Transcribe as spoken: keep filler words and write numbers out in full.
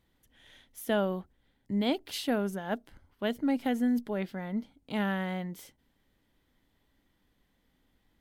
So Nick shows up with my cousin's boyfriend, and